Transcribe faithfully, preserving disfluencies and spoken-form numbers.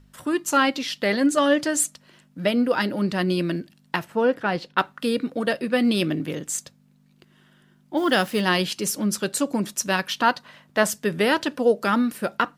frühzeitig stellen solltest, wenn du ein Unternehmen erfolgreich abgeben oder übernehmen willst. Oder vielleicht ist unsere Zukunftswerkstatt das bewährte Programm für Ab-